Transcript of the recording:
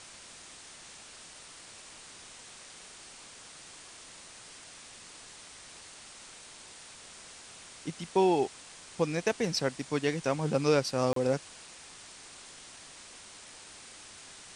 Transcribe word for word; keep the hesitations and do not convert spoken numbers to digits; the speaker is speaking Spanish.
Y tipo, ponete a pensar, tipo, ya que estamos hablando de asado, ¿verdad?